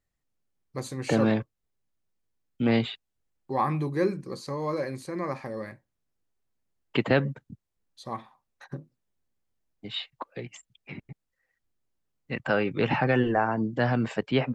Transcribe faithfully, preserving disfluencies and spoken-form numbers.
بس مش شجر. تمام. ماشي. وعنده جلد بس هو ولا إنسان ولا حيوان. كتاب. صح. ماشي كويس. طيب ايه الحاجة اللي عندها مفاتيح